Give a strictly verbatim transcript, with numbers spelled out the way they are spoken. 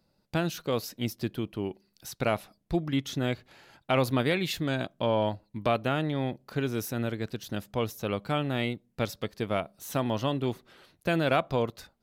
Pęszko z Instytutu Spraw Publicznych, a rozmawialiśmy o badaniu Kryzys energetyczny w Polsce lokalnej, perspektywa samorządów. Ten raport